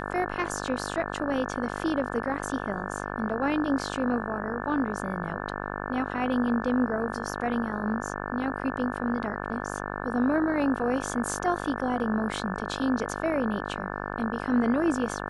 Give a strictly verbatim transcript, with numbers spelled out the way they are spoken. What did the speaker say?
Fair pastures stretch away to the feet of the grassy hills, and a winding stream of water wanders in and out, now hiding in dim groves of spreading elms, now creeping from the darkness, with a murmuring voice and stealthy gliding motion to change its very nature, and become the noisiest